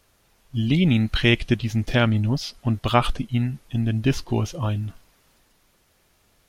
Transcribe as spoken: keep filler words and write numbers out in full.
Lenin prägte diesen Terminus und brachte ihn in den Diskurs ein.